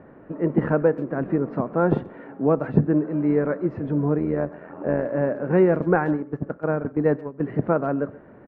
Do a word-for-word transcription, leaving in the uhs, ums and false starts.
الانتخابات نتاع ألفين وتسعطاش واضح جدا اللي رئيس الجمهورية غير معني باستقرار البلاد وبالحفاظ على